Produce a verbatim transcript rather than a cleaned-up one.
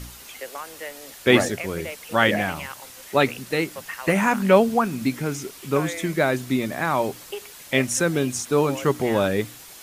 to London. Basically, right now. Like, they they have no one because those two guys being out and Simmons still in triple A.